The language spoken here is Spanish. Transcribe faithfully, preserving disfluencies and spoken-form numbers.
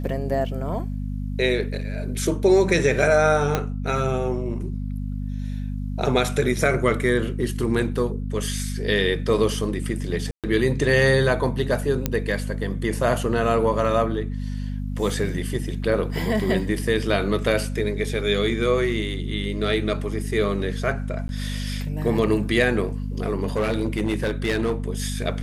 aprender, ¿no? Eh, eh, supongo que llegar a, a, a masterizar cualquier instrumento, pues eh, todos son difíciles. El violín tiene la complicación de que hasta que empieza a sonar algo agradable, pues es difícil, claro. Como tú bien dices, las notas tienen que ser de oído y, y no hay una posición exacta. Claro. Como en un piano. A lo mejor alguien que inicia el piano, pues